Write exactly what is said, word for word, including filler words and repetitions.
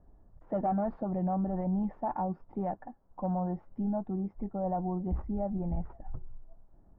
Se ganó el sobrenombre de Niza austríaca, como destino turístico de la burguesía vienesa.